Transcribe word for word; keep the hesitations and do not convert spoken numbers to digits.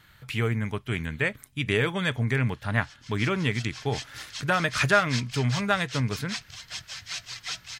비어있는 것도 있는데 이 내역은 왜 공개를 못하냐 뭐 이런 얘기도 있고 그다음에 가장 좀 황당했던 것은